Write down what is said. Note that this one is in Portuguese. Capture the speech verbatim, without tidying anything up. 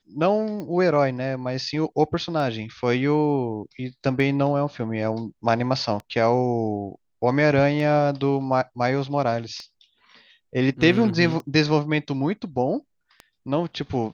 não o herói, né? Mas sim o, o personagem. Foi o. E também não é um filme, é um- uma animação, que é o Homem-Aranha do Ma- Miles Morales. Ele teve um Uhum. desenvol- desenvolvimento muito bom. Não, tipo,